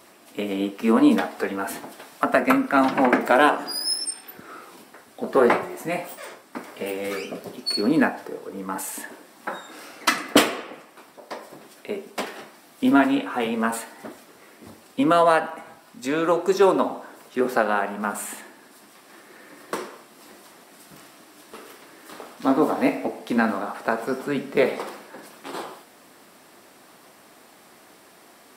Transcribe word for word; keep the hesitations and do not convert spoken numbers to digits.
えー、行くようになっております。また玄関ホールからおトイレですね、えー、行くようになっております。えー、今に入ります。今はじゅうろくじょうの広さがあります。窓がね、大きなのがふたつついて、